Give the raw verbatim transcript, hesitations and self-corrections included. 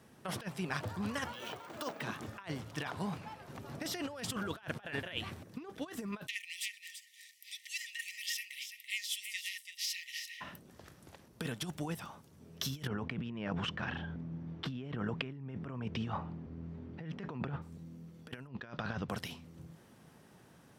No está encima. Nadie toca al dragón. Ese no es un lugar para el rey. No pueden matar. Pero yo puedo. Quiero lo que vine a buscar. Quiero lo que él me prometió. Él te compró, pero nunca ha pagado por ti.